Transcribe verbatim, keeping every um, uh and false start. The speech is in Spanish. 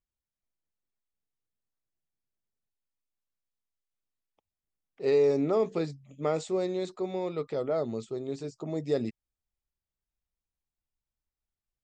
Eh, no, pues más sueño es como lo que hablábamos, sueños es como idealizar.